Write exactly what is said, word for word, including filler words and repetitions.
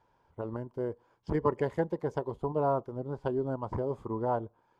Realmente, sí, porque hay gente que se acostumbra a tener un desayuno demasiado frugal